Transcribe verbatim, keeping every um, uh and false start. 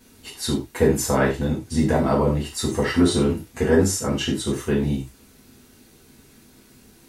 zu kennzeichnen, sie dann aber nicht zu verschlüsseln, grenzt an Schizophrenie.